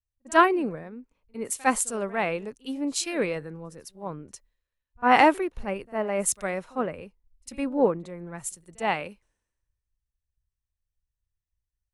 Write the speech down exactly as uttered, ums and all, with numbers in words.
The dining room, in its festal array, looked even cheerier than was its wont. By every plate there lay a spray of holly, to be worn during the rest of the day.